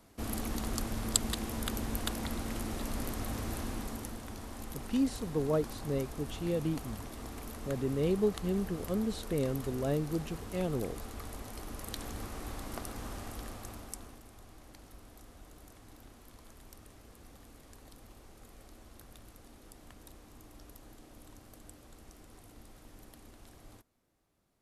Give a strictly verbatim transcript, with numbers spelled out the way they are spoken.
A piece of the white snake which he had eaten had enabled him to understand the language of animals.